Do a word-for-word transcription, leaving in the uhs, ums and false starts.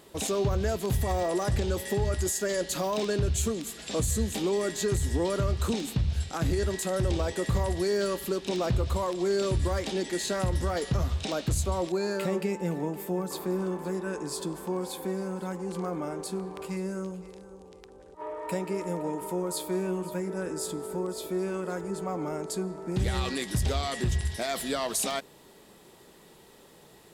So I never fall, I can afford to stand tall in the truth. A sooth lord just roared uncouth. I hit him, turn him like a cartwheel, flip him like a cartwheel. Bright nigga shine bright, uh, like a star will. Can't get in woke force field, Vader is too force field. I use my mind to kill. Can't get in woke force field, Vader is too force field. I use my mind to build. Y'all niggas garbage, half of y'all recite.